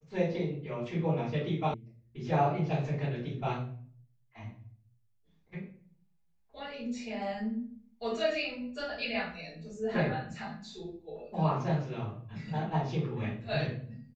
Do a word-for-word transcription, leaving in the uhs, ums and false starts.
最近有去过哪些地方比较印象深刻的地方？哎，我以前，我最近真的一两年，就是还对，蛮常出国的。哇，这样子哦，那那很幸福哎。对，